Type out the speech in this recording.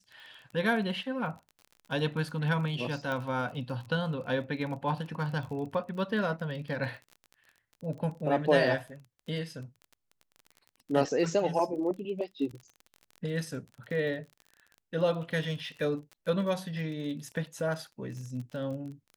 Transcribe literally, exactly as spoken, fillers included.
Legal, e deixei lá. Aí depois, quando realmente já Nossa. tava entortando, aí eu peguei uma porta de guarda-roupa e botei lá também, que era um, com- um Pra M D F. Isso, Nossa, esse é um isso, hobby muito divertido. isso, porque e logo que a gente. Eu, eu não gosto de desperdiçar as coisas, então